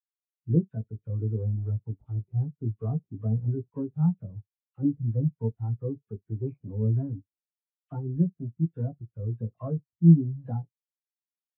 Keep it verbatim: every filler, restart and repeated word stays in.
This episode of the Randy Russell Podcast is brought to you by Underscore Taco, unconventional tacos for traditional events. Find this and future episodes at r team dot com.